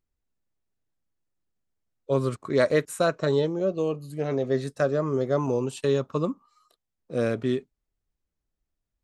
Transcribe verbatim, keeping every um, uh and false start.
Olur. Ya et zaten yemiyor. Doğru düzgün hani vejetaryen mi vegan mı onu şey yapalım. Ee, bir